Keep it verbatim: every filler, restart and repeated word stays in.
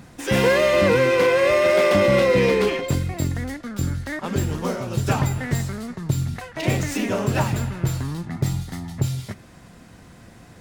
I'm in a world of darkness, can't see no light.